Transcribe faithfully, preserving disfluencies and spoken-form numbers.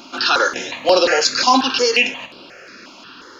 cutter, one of the most complicated